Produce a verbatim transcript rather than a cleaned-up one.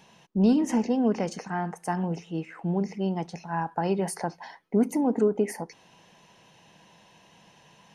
Нийгэм соёлын үйл ажиллагаанд зан үйлгийг, хүмүүнлэгийн ажиллагаа, баяр ёслол, дүйцэн өдрүүдийг судлаа.